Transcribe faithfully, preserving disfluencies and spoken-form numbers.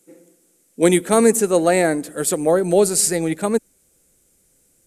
when you come into the land, or so Moses is saying, when you come into